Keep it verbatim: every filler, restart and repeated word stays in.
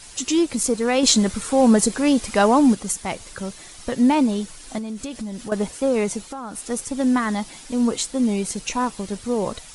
To due consideration, the performers agreed to go on with the spectacle, but many and indignant were the theories advanced as to the manner in which the news had travelled abroad.